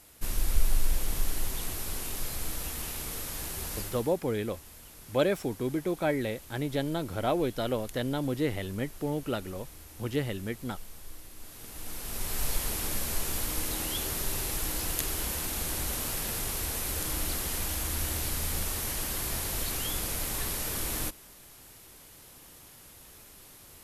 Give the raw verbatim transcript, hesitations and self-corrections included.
धबो पळयलो. बरे फोटो बिटो काडले आनी जेन्ना घरा वयतालों तेन्ना म्हजें हॅल्मेट पळोवंक लागलों, म्हजें हॅल्मेट ना.